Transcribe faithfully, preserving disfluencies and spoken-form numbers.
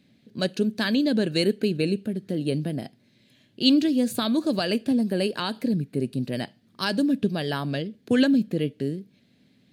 மற்றும் தனிநபர் வெறுப்பை வெளிப்படுத்தல் என்பன இன்றைய சமூக வலைத்தளங்களை ஆக்கிரமித்திருக்கின்றன. அது மட்டுமல்லாமல் புலமை திருட்டு,